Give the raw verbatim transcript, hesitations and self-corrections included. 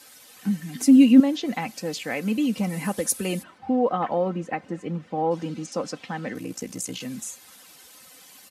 Mm-hmm. So you, you mentioned actors, right? Maybe you can help explain who are all these actors involved in these sorts of climate-related decisions.